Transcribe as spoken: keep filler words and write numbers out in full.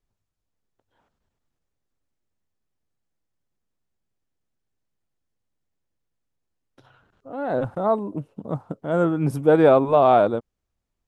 آه، الله- انا بالنسبه لي الله اعلم.